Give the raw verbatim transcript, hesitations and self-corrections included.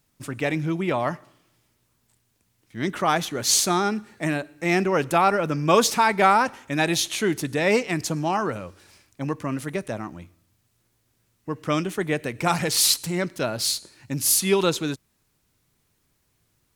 forgetting who we are. If you're in Christ, you're a son and, a, and or a daughter of the Most High God, and that is true today and tomorrow. And we're prone to forget that, aren't we? We're prone to forget that God has stamped us and sealed us with His